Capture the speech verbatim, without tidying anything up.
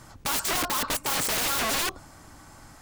Paschim Pakistan శరణార్థులు